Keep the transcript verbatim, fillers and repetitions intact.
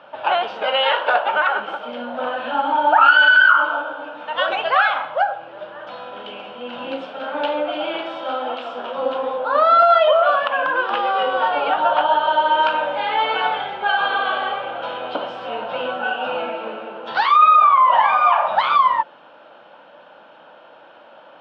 Nakakita!